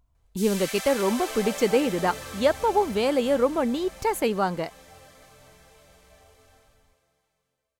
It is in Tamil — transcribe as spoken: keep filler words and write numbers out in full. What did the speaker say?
இவங்க கிட்ட ரொம்ப பிடிச்சதே இதுதான். எப்பவும் வேலைய ரொம்ப நீட்டா செய்வாங்க.